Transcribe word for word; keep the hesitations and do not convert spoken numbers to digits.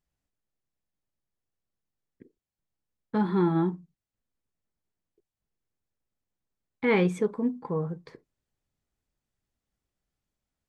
Aham. É, isso eu concordo.